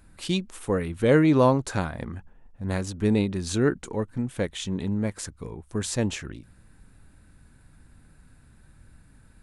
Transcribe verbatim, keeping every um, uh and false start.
keep for a very long time and has been a dessert or confection in Mexico for centuries.